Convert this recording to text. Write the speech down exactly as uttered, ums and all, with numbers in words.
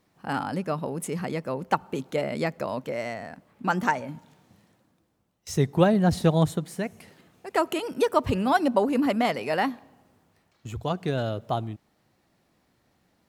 啊，呢個好似係一個好特別嘅一個嘅問題。C'est quoi une assurance obsèque？ 究竟一個平安嘅保險係咩嚟嘅咧？Je crois que parmi